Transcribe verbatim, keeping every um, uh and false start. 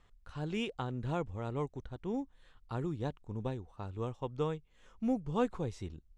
খালী আন্ধাৰ ভঁৰালৰ কোঠাটো আৰু ইয়াত কোনোবাই উশাহ লোৱাৰ শব্দই মোক ভয় খুৱাইছিল।